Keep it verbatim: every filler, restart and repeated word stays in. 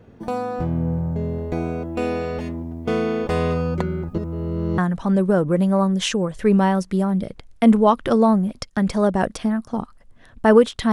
Down upon the road running along the shore three miles beyond it, and walked along it until about ten o'clock, by which time